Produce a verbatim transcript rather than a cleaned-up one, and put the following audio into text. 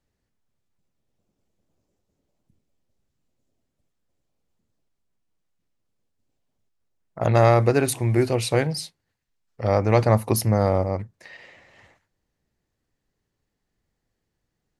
انا بدرس كمبيوتر ساينس. دلوقتي انا في قسم